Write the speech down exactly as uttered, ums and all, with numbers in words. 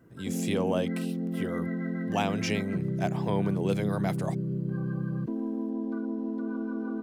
You feel like you're lounging at home in the living room after a